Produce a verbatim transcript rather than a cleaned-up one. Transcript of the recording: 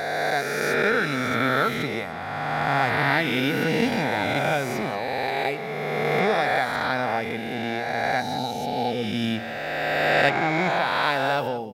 level.